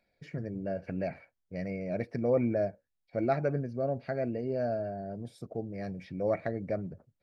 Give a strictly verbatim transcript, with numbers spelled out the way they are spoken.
مش من الفلاح، يعني عرفت اللي هو ال- الفلاح ده بالنسبه لهم حاجه اللي هي نص كم، يعني مش اللي هو الحاجه الجامده.